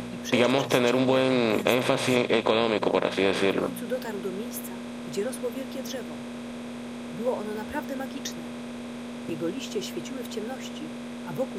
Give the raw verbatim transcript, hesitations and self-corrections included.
digamos, tener un buen énfasis económico, por así decirlo. W końcu dotarł do miejsca, gdzie rosło wielkie drzewo. Było ono naprawdę magiczne. Jego liście świeciły w ciemności, a wokół